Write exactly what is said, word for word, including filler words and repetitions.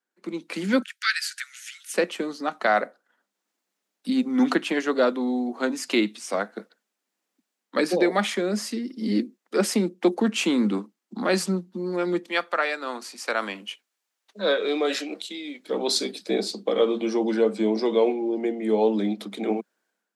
Por incrível que pareça, eu tenho vinte e sete anos na cara. E nunca tinha jogado o RuneScape, saca? Mas Pô. eu dei uma chance e, assim, tô curtindo. Mas não é muito minha praia, não, sinceramente. É, eu imagino que pra você que tem essa parada do jogo de avião, jogar um M M O lento que nem um